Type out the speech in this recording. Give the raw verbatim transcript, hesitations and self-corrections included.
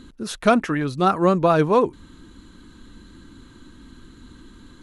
This country is not run by vote.